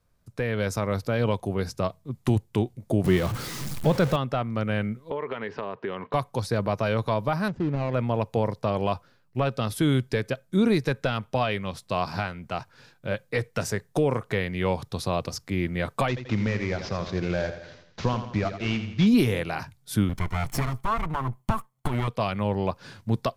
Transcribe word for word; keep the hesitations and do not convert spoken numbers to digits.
T V-sarjoista ja elokuvista tuttu kuvio. Otetaan tämmönen organisaation kakkosjäbätä, joka on vähän siinä alemmalla portaalla, laitetaan syytteet ja yritetään painostaa häntä, että se korkein johto saataisiin kiinni ja kaikki mediassa on silleen, Trumpia ei vielä syytetä. Siellä on varmaan pakko jotain olla, mutta